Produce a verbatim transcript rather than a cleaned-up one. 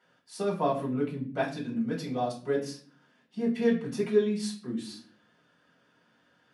So far from looking battered and emitting last breaths, he appeared particularly spruce.